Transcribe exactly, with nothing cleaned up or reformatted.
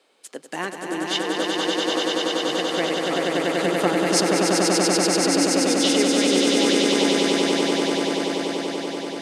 The back windshield